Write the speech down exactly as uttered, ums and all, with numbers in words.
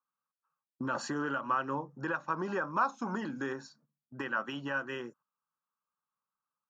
Nació de la mano de la familia más humildes de la villa de